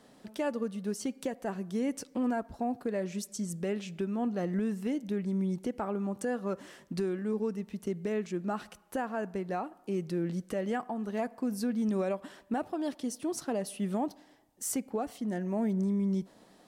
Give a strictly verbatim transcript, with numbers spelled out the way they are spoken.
Dans le cadre du dossier Qatargate, on apprend que la justice belge demande la levée de l'immunité parlementaire de l'eurodéputé belge Marc Tarabella et de l'italien Andrea Cozzolino. Alors, ma première question sera la suivante. C'est quoi finalement une immunité ?